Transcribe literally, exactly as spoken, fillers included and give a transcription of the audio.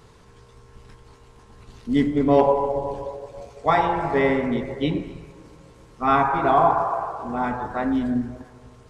Nhịp mười một quay về nhịp chín, và khi đó là chúng ta nhìn